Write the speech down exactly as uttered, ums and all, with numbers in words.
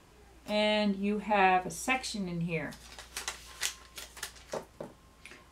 And you have a section in here.